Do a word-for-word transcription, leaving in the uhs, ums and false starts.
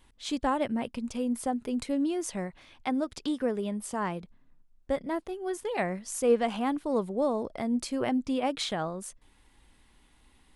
She thought it might contain something to amuse her, and looked eagerly inside. But nothing was there, save a handful of wool and two empty eggshells.